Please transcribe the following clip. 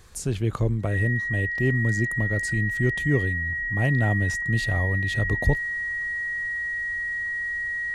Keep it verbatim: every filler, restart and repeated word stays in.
Herzlich willkommen bei Handmade, dem Musikmagazin für Thüringen. Mein Name ist Micha und ich habe kurz